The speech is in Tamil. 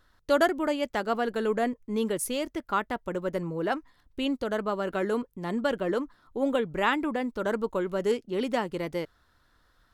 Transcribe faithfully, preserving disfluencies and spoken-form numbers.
தொடர்புடைய தகவல்களுடன் நீங்கள் சேர்த்துக் காட்டப்படுவதன் மூலம் பின்தொடர்பவர்களும் நண்பர்களும் உங்கள் பிராண்டுடன் தொடர்புகொள்வது எளிதாகிறது.